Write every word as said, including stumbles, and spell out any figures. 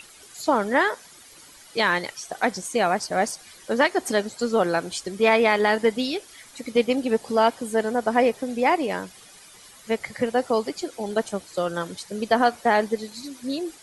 Sonra yani işte acısı yavaş yavaş. Özellikle tragüste zorlanmıştım. Diğer yerlerde değil. Çünkü dediğim gibi kulağı kızlarına daha yakın bir yer ya. Ve kıkırdak olduğu için onda çok zorlanmıştım. Bir daha deldirici miyim